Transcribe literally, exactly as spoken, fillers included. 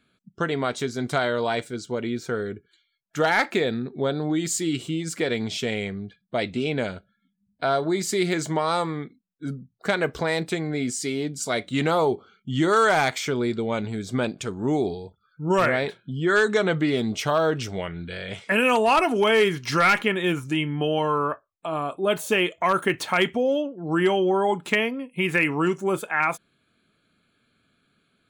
pretty much his entire life is what he's heard. Draken, when we see he's getting shamed by Dina, uh, we see his mom kind of planting these seeds, like, you know, you're actually the one who's meant to rule. Right. right. You're going to be in charge one day. And in a lot of ways, Draken is the more, uh, let's say, archetypal real-world king. He's a ruthless ass.